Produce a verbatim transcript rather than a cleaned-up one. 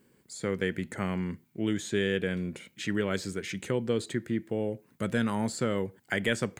So they become lucid and she realizes that she killed those two people. But then also, I guess a